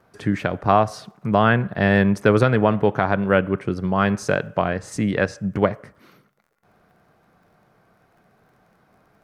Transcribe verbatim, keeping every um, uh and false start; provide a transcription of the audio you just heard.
too shall pass line. And there was only one book I hadn't read, which was Mindset by C S Dweck.